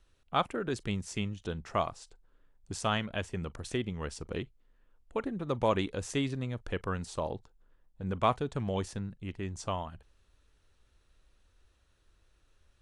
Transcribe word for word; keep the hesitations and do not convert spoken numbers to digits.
After it has been singed and trussed, the same as in the preceding recipe, put into the body a seasoning of pepper and salt, and the butter to moisten it inside.